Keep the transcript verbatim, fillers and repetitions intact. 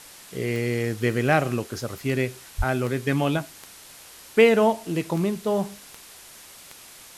eh, develar lo que se refiere a Loret de Mola, pero le comento